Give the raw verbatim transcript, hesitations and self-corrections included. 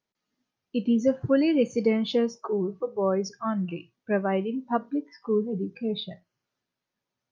It is a fully residential school for boys only, providing public school education.